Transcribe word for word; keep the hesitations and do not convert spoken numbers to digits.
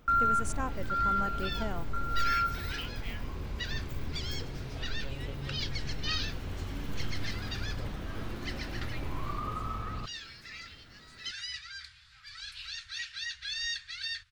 There was a stoppage upon Ludgate Hill.